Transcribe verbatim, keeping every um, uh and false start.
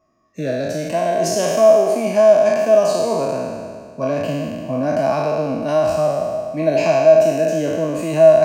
هي التي كان الاستعفاء فيها أكثر صعوبة، ولكن هناك عدد آخر من الحالات التي يكون فيها